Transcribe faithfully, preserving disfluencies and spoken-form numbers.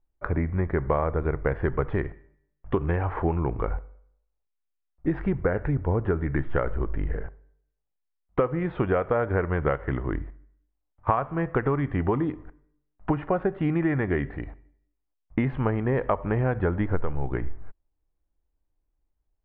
खरीदने के बाद अगर पैसे बचे तो नया फोन लूंगा। इसकी बैटरी बहुत जल्दी डिस्चार्ज होती है। तभी सुजाता घर में दाखिल हुई। हाथ में कटोरी थी। बोली, पुष्पा से चीनी लेने गई थी, इस महीने अपने यहां जल्दी खत्म हो गई।